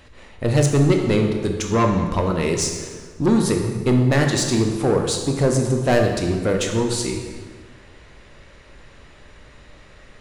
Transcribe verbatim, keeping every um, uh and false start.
and has been nicknamed the Drum Polonaise, losing in majesty and force because of the vanity and virtuosi.